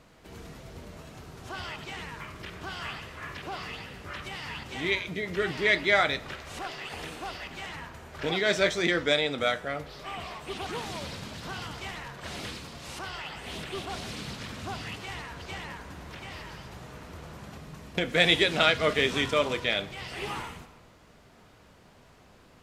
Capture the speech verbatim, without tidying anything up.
Yeah, yeah, got it. Can you guys actually hear Benny in the background? Benny getting hype? Okay, so you totally can.